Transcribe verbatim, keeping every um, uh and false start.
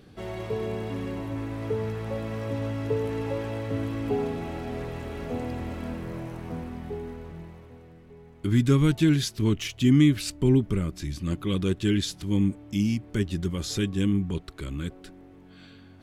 Vydavateľstvo Čtimi v spolupráci s nakladateľstvom í päťsto dvadsaťsedem bodka net